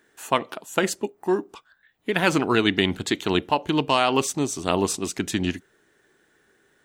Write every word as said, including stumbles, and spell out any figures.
Funk Facebook group. It hasn't really been particularly popular by our listeners, as our listeners continue to